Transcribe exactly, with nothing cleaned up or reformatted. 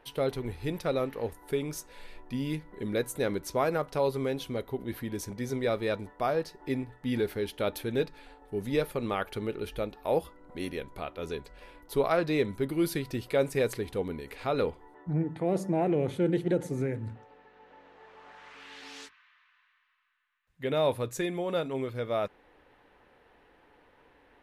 Veranstaltung Hinterland of Things, die im letzten Jahr mit zweieinhalbtausend Menschen, mal gucken wie viele es in diesem Jahr werden, bald in Bielefeld stattfindet, wo wir von Markt und Mittelstand auch Medienpartner sind. Zu all dem begrüße ich dich ganz herzlich, Dominik. Hallo. Thorsten, hallo. Schön, dich wiederzusehen. Genau, vor zehn Monaten ungefähr war